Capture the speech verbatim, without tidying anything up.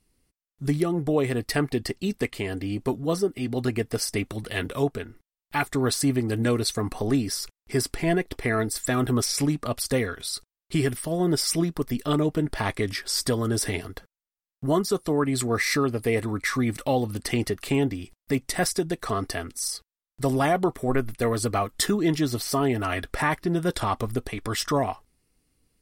The young boy had attempted to eat the candy, but wasn't able to get the stapled end open. After receiving the notice from police, his panicked parents found him asleep upstairs. He had fallen asleep with the unopened package still in his hand. Once authorities were sure that they had retrieved all of the tainted candy, they tested the contents. The lab reported that there was about two inches of cyanide packed into the top of the paper straw.